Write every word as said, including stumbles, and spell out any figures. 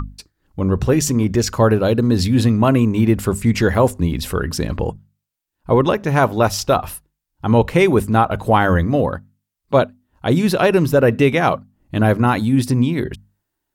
when replacing a discarded item is using money needed for future health needs, for example. I would like to have less stuff. I'm okay with not acquiring more, but I use items that I dig out and I have not used in years.